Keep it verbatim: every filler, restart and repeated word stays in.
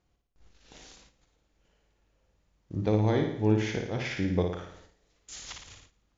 давай больше ошибок